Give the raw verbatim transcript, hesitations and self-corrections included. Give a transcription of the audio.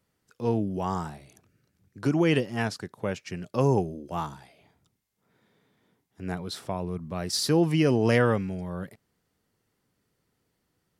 Oh, why? Good way to ask a question. Oh, why? And that was followed by Sylvia Larimore.